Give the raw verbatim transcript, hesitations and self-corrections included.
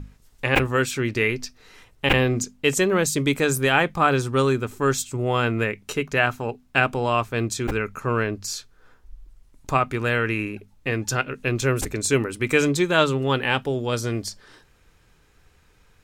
anniversary date. And it's interesting because the iPod is really the first one that kicked Apple Apple off into their current popularity in, t- in terms of consumers. Because in two thousand one, Apple wasn't